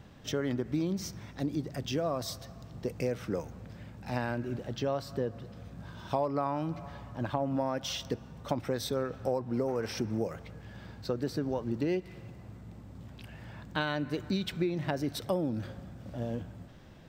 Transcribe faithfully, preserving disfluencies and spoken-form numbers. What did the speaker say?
in the beans, and it adjusts the airflow. And it adjusted how long and how much the compressor or blower should work. So this is what we did. And each bean has its own uh,